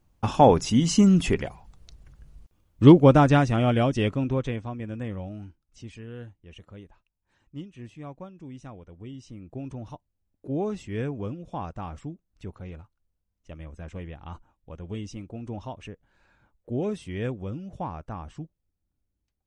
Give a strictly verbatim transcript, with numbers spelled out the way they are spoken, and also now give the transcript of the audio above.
好奇心去聊。如果大家想要了解更多这方面的内容，其实也是可以的。您只需要关注一下我的微信公众号国学文化大叔就可以了。下面我再说一遍啊，我的微信公众号是国学文化大叔。